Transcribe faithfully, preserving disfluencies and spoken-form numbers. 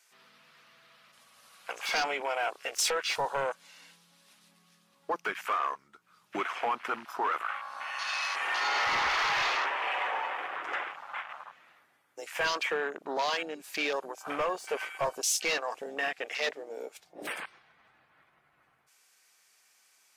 And the family went out in search for her. What they found would haunt them forever. They found her lying in the field with most of, of the skin on her neck and head removed.